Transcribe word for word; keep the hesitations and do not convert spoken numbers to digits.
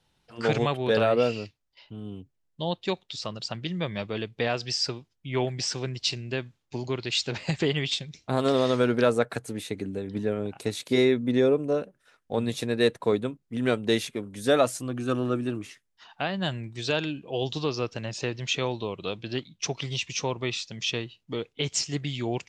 Kırma Nohut buğday. beraber mi? Hmm. Nohut yoktu sanırsam. Bilmiyorum ya, böyle beyaz bir sıvı, yoğun bir sıvının içinde bulgur da işte benim için. Anladım, bana böyle biraz daha katı bir şekilde biliyorum. Keşke biliyorum da onun içine de et koydum. Bilmiyorum, değişik. Güzel, aslında güzel olabilirmiş. Aynen, güzel oldu da zaten en sevdiğim şey oldu orada. Bir de çok ilginç bir çorba içtim, şey böyle etli bir yoğurt